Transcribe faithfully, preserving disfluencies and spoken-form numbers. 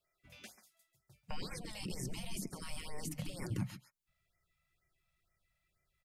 Можно ли измерить лояльность клиентов?